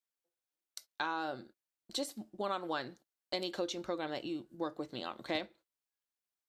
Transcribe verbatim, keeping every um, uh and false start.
um, just one-on-one, any coaching program that you work with me on. Okay.